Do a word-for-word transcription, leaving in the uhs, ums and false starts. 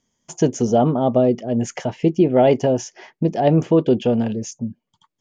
Zusammenarbeit eines Graffiti-Writers mit einem Fotojournalisten.